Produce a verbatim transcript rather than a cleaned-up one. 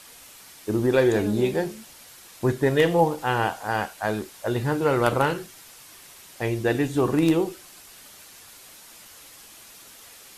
Erubiela Villegas, pues tenemos a, a, a Alejandro Albarrán, a Indalecio Ríos,